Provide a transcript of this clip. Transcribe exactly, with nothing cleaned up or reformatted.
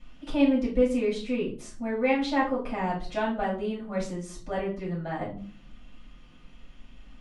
He came into busier streets, where ramshackle cabs drawn by lean horses spluttered through the mud.